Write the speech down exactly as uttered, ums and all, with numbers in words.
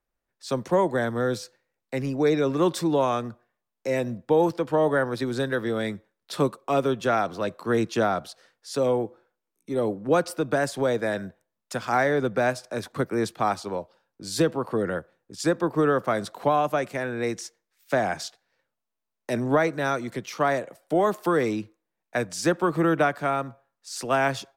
some programmers, and he waited a little too long, and both the programmers he was interviewing took other jobs, like great jobs. So, you know, what's the best way then to hire the best as quickly as possible? ZipRecruiter. ZipRecruiter finds qualified candidates fast. And right now, you could try it for free at ZipRecruiter.com slash